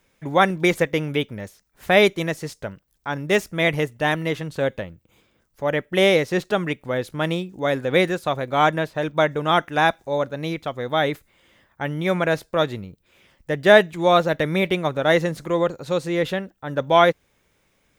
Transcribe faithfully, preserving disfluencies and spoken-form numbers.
one besetting weakness, faith in a system, and this made his damnation certain. For a play, a system requires money, while the wages of a gardener's helper do not lap over the needs of a wife and numerous progeny. The judge was at a meeting of the Rice and Growers Association, and the boys